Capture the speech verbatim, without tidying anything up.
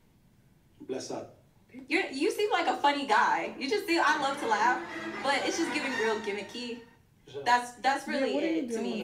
Bless up. You you seem like a funny guy. You just see, I love to laugh, but it's just giving real gimmicky. That's that's really yeah, it to me.